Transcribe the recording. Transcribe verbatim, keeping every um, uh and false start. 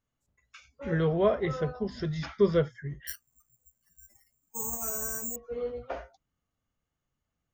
Le roi et sa cour se disposent à fuir.